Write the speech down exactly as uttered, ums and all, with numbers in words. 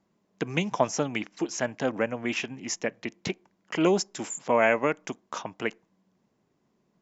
The main concern with food center renovation is that they take close to forever to complete.